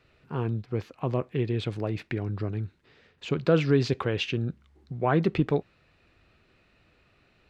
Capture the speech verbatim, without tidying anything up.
and with other areas of life beyond running. So it does raise the question, why do people